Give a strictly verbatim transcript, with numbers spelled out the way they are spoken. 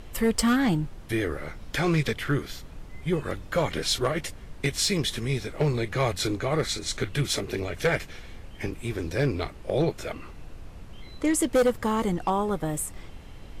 Through time. Vera, tell me the truth. You're a goddess, right? It seems to me that only gods and goddesses could do something like that, and even then not all of them. There's a bit of God in all of us,